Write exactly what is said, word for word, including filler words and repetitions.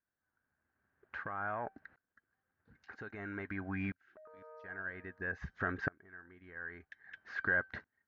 trial. So again, maybe we've, we've generated this from some intermediary script